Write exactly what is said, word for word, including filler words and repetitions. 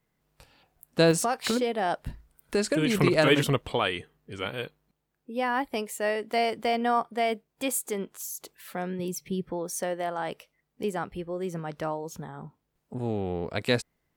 There's Fuck gonna, shit up. There's going to be the element... They just want to play, is that it? Yeah, I think so. They're, they're not... They're distanced from these people, so they're like, these aren't people, these are my dolls now. Oh, I guess